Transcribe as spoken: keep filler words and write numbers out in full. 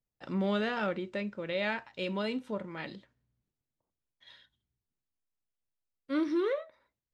Moda ahorita en Corea, eh, moda informal. Ujú.